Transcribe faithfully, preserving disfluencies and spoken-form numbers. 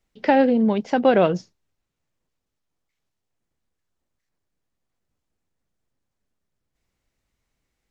Fica muito saboroso.